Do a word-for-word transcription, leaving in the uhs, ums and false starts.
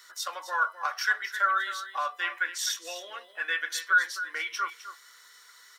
Some of our uh, tributaries, uh, they've been swollen and they've experienced major